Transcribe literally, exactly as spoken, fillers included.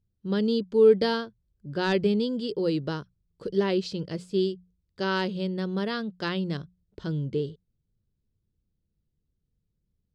ꯃꯅꯤꯄꯨꯔꯗ ꯒꯥꯔꯗꯦꯅꯤꯡꯒꯤ ꯑꯣꯏꯕ ꯈꯨꯠꯂꯥꯏꯁꯤꯡ ꯑꯁꯤ ꯀꯥ ꯍꯦꯟꯅ ꯃꯔꯥꯡ ꯀꯥꯏꯅ ꯐꯪꯗꯦ꯫